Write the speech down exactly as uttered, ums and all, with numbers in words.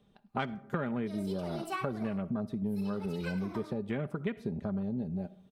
I'm currently the uh, president of Muncie Newton Rotary, and we just had Jennifer Gibson come in and uh,